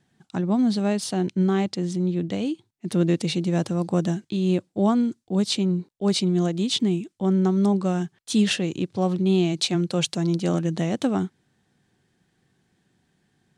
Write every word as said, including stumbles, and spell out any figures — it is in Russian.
Альбом называется «Night is the New Day». этого две тысячи девятого года. И он очень-очень мелодичный, он намного тише и плавнее, чем то, что они делали до этого.